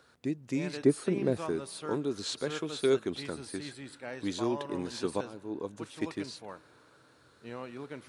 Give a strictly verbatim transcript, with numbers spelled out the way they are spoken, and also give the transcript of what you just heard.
Did these different methods, under the special circumstances, result in the survival of the fittest? You know, you're looking for